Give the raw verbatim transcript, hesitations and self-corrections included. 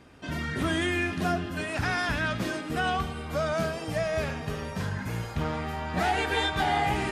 Please let me have your number, yeah. Baby, baby.